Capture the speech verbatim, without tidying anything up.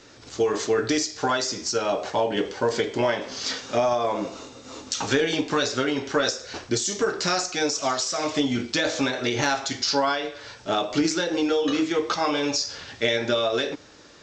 For, for this price, it's uh, probably a perfect wine. Um, very impressed, very impressed. The Super Tuscans are something you definitely have to try. Uh, please let me know, leave your comments, and uh, let